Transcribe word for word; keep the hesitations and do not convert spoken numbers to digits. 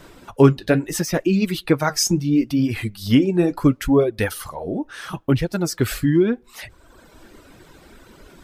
Und dann ist es ja ewig gewachsen, die, die Hygienekultur der Frau. Und ich habe dann das Gefühl,